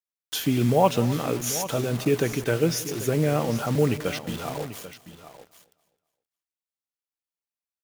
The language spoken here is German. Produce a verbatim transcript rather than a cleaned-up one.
fiel Morton als talentierter Gitarrist, Sänger und Harmonikaspieler auf.